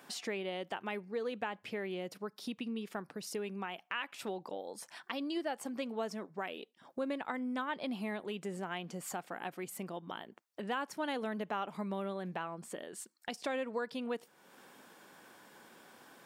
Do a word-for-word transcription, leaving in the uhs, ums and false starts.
frustrated that my really bad periods were keeping me from pursuing my actual goals. I knew that something wasn't right. Women are not inherently designed to suffer every single month. That's when I learned about hormonal imbalances. I started working with